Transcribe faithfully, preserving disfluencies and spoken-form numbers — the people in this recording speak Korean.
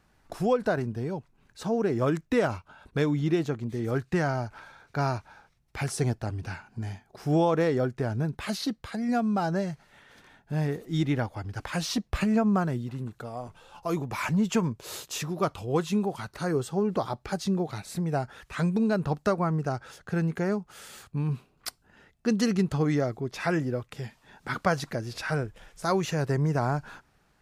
구월 달인데요. 서울에 열대야, 매우 이례적인데 열대야가 발생했답니다. 네, 구월에 열대야는 팔십팔 년 만에 일이라고 합니다. 팔십팔 년 만에 일이니까 아 이거 많이 좀 지구가 더워진 것 같아요. 서울도 아파진 것 같습니다. 당분간 덥다고 합니다. 그러니까요, 음, 끈질긴 더위하고 잘 이렇게 막바지까지 잘 싸우셔야 됩니다.